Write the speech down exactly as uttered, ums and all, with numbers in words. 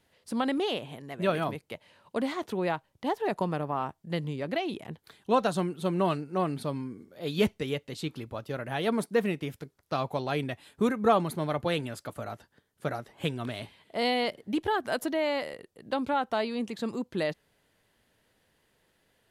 Så man är med henne väldigt jo, jo. mycket. Och det här tror jag, det här tror jag kommer att vara den nya grejen. Låter som, som någon, någon som är jätte, jätte skicklig på att göra det här. Jag måste definitivt ta och kolla in det. Hur bra måste man vara på engelska för att, för att hänga med? Eh, de, pratar, alltså det, de pratar ju inte liksom uppläst.